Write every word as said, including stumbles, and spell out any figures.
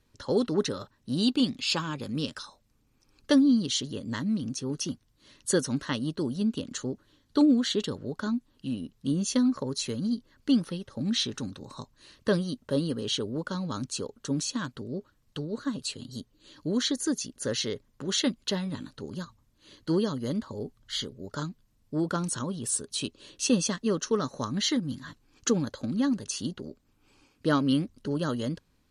投毒者一并杀人灭口。邓毅一时也难明究竟。自从太医杜阴点出东吴使者吴刚与临湘侯权益并非同时中毒后，邓毅本以为是吴刚往酒中下毒毒害权益，吴氏自己则是不慎沾染了毒药，毒药源头是吴刚，吴刚早已死去，现下又出了黄氏命案，中了同样的奇毒，表明毒药源头